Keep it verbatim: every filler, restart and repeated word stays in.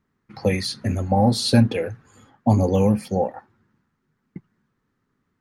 place in the mall's center on the lower floor.